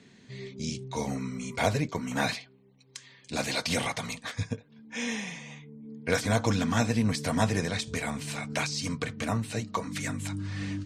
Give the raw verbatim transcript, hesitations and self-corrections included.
y con mi padre y con mi madre. La de la tierra también. Relacionada con la madre, nuestra madre de la esperanza. Da siempre esperanza y confianza.